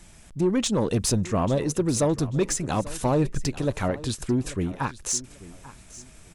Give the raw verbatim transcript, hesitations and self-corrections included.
The original Ibsen drama is the result of mixing up five particular characters through three acts.